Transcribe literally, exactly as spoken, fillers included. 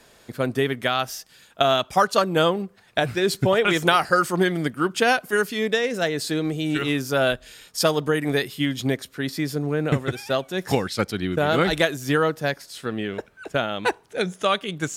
Fun. David Goss, uh, parts unknown at this point. We have not heard from him in the group chat for a few days. I assume he True. is uh, celebrating that huge Knicks preseason win over the Celtics. Of course, that's what he would Tom, be doing. I got zero texts from you, Tom. I was talking to